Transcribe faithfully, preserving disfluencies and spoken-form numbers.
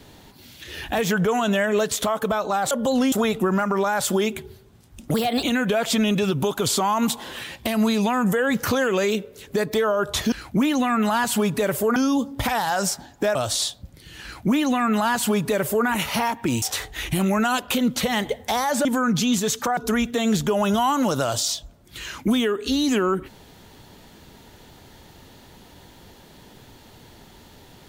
As you're going there, let's talk about last week. Remember last week? We had an introduction into the book of Psalms, and we learned very clearly that there are two. We learned last week that if we're new paths, that us. We learned last week that if we're not happy and we're not content as a believer in Jesus Christ, three things going on with us. We are either